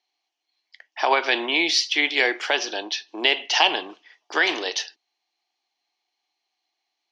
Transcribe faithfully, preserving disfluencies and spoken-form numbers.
However, new studio president Ned Tannen greenlit